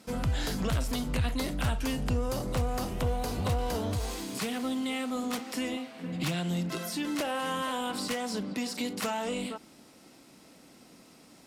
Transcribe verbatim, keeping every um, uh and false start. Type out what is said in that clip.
Глаз никак не отведу. Где бы не была ты, я найду тебя. Все записки твои